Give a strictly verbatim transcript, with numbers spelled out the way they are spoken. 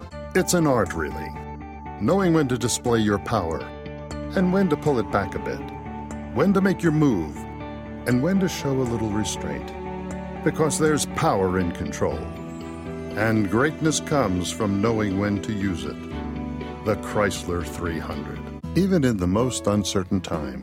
It's an art, really, knowing when to display your power and when to pull it back a bit, when to make your move and when to show a little restraint. Because there's power in control, and greatness comes from knowing when to use it. The Chrysler three hundred. Even in the most uncertain time,